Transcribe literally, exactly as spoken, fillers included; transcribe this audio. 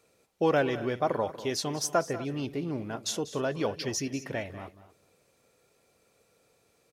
Ora le due parrocchie sono state riunite in una sotto la diocesi di Crema.